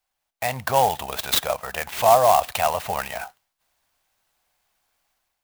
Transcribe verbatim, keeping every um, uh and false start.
and gold was discovered in far-off California.